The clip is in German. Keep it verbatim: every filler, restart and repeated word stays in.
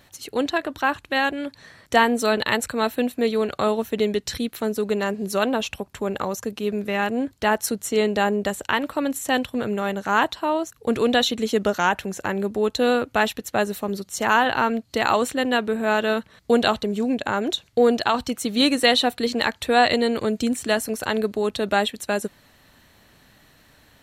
sich untergebracht werden. Dann sollen eins Komma fünf Millionen Euro für den Betrieb von sogenannten Sonderstrukturen ausgegeben werden. Dazu zählen dann das Ankommenszentrum im neuen Rathaus und unterschiedliche Beratungsangebote, beispielsweise vom Sozialamt, der Ausländerbehörde und auch dem Jugendamt. Und auch die zivilgesellschaftlichen AkteurInnen und Dienstleistungsangebote, beispielsweise